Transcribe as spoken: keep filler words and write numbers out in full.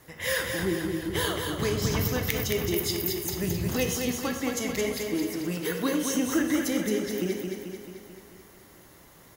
We wish you could pitch it, bitches. We wish you could pitch it, bitches. We wish you could pitch it, bitches.